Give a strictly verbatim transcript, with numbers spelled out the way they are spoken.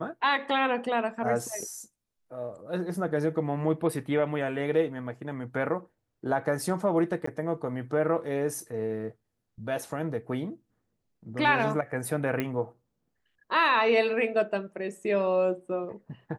Ah, claro, claro, Harry Styles. As- ah, es es una canción como muy positiva, muy alegre, y me imagino a mi perro. La canción favorita que tengo con mi perro es eh, Best Friend de Queen. Entonces es Claro. la canción de Ringo. Ay, el Ringo tan precioso.